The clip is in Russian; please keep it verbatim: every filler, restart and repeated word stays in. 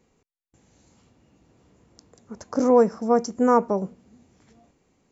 открой хватит на пол